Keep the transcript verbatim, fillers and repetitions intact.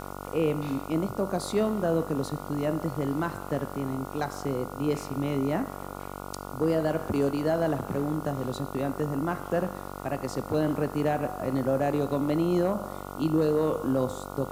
Eh, en esta ocasión, dado que los estudiantes del máster tienen clase diez y media, voy a dar prioridad a las preguntas de los estudiantes del máster para que se puedan retirar en el horario convenido y luego los docentes